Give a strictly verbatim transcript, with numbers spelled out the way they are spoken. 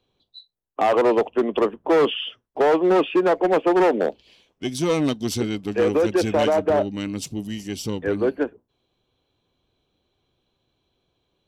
αγροτοκτηνοτροφικός κόσμος είναι ακόμα στον δρόμο. Δεν ξέρω αν ακούσατε τον κύριο Χατζηδάκη προηγουμένως που βγήκε στο Open. Εδώ και,